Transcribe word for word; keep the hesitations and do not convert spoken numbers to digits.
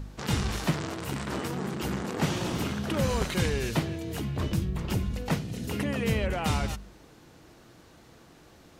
Turkey. Clear out.